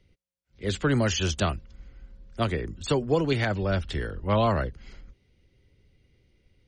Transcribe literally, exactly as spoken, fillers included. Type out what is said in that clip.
It's pretty much just done. Okay, so what do we have left here? Well, all right.